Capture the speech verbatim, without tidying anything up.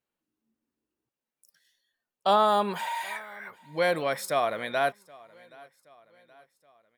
Um, where do I start? I mean, that